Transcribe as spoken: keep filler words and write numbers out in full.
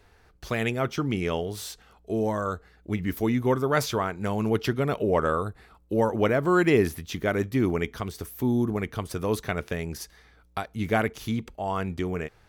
planning out your meals, or when, before you go to the restaurant, knowing what you're going to order, or whatever it is that you got to do when it comes to food, when it comes to those kind of things, uh, you got to keep on doing it.